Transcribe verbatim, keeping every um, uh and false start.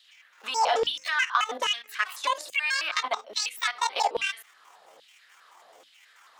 the Amiga on the texture spray, and she said that it was